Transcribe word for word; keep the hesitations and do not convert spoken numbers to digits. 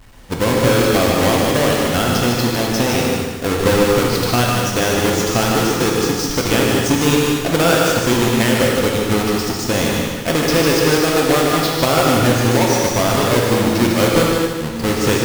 The Broncos are one point, nineteen to nineteen. The Gold Coast Titans down against Tigers, thirty-six twenty-eight in Sydney. And the Knights defeating Canberra, twenty-four to sixteen. And in tennis, where number one, Ash Barty has lost the final Open June Open.